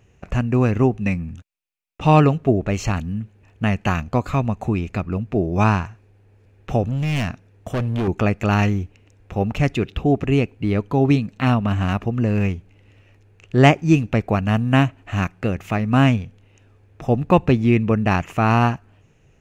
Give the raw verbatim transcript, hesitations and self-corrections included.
ท่านด้วยรูปหนึ่งพอหลวงปู่ไปฉันนายต่างก็เข้ามาคุยกับหลวงปู่ว่าผมเนี่ยคนอยู่ไกลๆผมแค่จุดธูปเรียกเดี๋ยวก็วิ่งอ้าวมาหาผมเลยและยิ่งไปกว่านั้นนะหากเกิดไฟไหม้ผมก็ไปยืนบนดาดฟ้า